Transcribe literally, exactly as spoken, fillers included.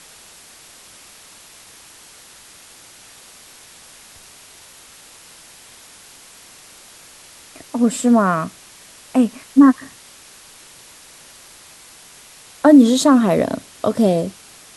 哦，是吗？哎，那啊，你是上海人，OK。